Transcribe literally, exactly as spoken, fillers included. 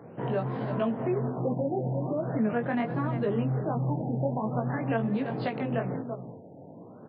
Donc, tu sais, c'est une reconnaissance de l'implication qu'ils peuvent entreprendre avec leur milieu, chacun de leur milieu.